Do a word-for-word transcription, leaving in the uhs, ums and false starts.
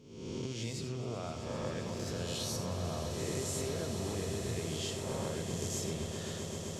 Urgência hospitalar. Hora acontecer a gestação anal. Terceira noite, três. Hora acontecer.